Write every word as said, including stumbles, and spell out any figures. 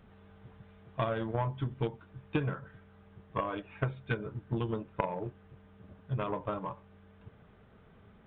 I want to book dinner by Heston Blumenthal in Alabama.